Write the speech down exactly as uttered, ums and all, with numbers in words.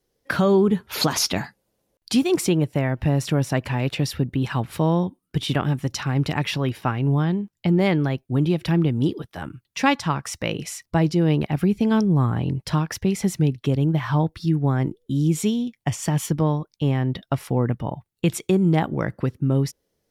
Code Fluster. Do you think seeing a therapist or a psychiatrist would be helpful, but you don't have the time to actually find one? And then, like, when do you have time to meet with them? Try Talkspace. By doing everything online, Talkspace has made getting the help you want easy, accessible, and affordable. It's in network with most